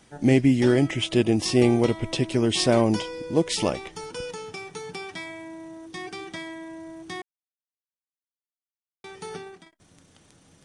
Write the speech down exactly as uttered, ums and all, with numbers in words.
Maybe you're interested in seeing what a particular sound looks like.